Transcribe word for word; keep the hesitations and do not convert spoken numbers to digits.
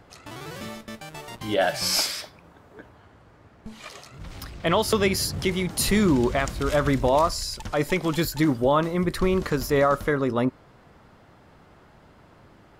Yes. And also they give you two after every boss. I think we'll just do one in between, because they are fairly lengthy.